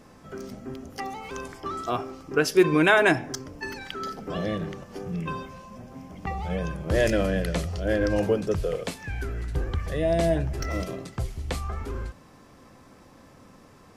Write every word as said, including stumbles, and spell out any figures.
Oh, breastfeed muna na. Ayan. Hmm. Ayan, ayan, ayan, ayan ang mga buntot to. Ayan. Oh.